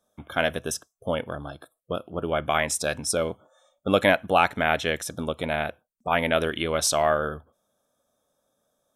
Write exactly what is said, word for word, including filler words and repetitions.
I'm kind of at this point where I'm like, what what do I buy instead? And so I've been looking at Black Magics. I've been looking at buying another E O S R.